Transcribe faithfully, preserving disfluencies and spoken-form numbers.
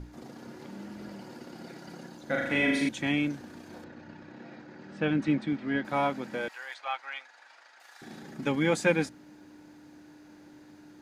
Got a K M C chain, seventeen tooth rear cog with the Durex lock ring. The wheel set is